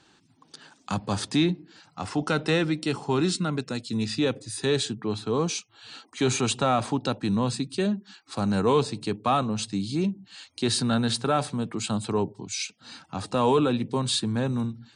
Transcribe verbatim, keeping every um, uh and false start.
Από αυτή, αφού κατέβηκε χωρίς να μετακινηθεί από τη θέση του ο Θεός, πιο σωστά αφού ταπεινώθηκε, φανερώθηκε πάνω στη γη και συνανεστράφη με τους ανθρώπους. Αυτά όλα λοιπόν σημαίνουν